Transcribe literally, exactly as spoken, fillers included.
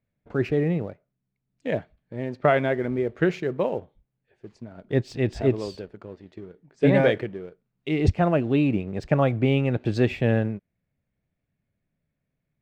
appreciate it anyway. Yeah, and it's probably not going to be appreciable if it's not. It's it's have it's a little difficulty to it because anybody know, could do it. It's kind of like leading. It's kind of like being in a position.